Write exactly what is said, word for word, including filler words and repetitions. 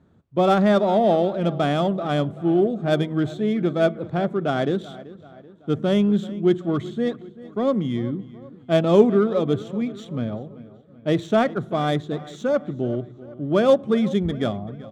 But I have all and abound. I am full, having received of Epaphroditus the things which were sent from you, an odor of a sweet smell, a sacrifice acceptable, well-pleasing to God.